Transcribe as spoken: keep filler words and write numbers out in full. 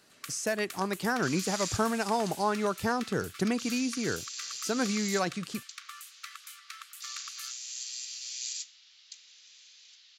set it on the counter. It needs to have a permanent home on your counter to make it easier. Some of you, you're like, you keep